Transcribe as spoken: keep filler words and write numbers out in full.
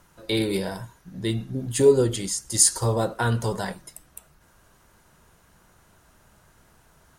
area, the geologists discovered anthodite.